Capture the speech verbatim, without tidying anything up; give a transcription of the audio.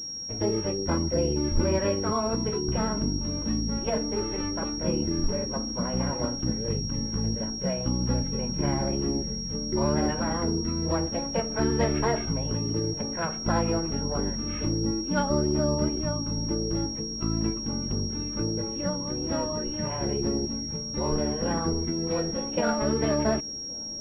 This is the place where it all began. Yes, this is the place where the fire once lit, and the flame has been carried all around. What a difference it has made across the only one. Yo, yo, yo. Yo, yo, yo. Carried all around. What a difference it has